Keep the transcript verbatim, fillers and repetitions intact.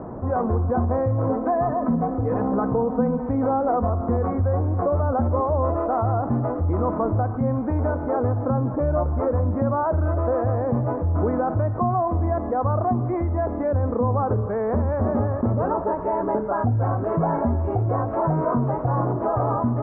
Ya mucha gente, y eres la consentida, la más querida en toda la costa, y no falta quien diga que al extranjero quieren llevarte. Cuídate, Colombia, que a Barranquilla quieren robarte. Yo no sé qué me pasa de Barranquilla cuando te canto,